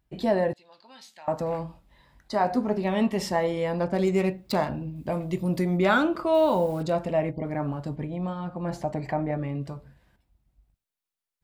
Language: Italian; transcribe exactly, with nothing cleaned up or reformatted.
chiederti, ma com'è stato? Cioè, tu praticamente sei andata lì dire- cioè, da- di punto in bianco o già te l'hai riprogrammato prima? Com'è stato il cambiamento?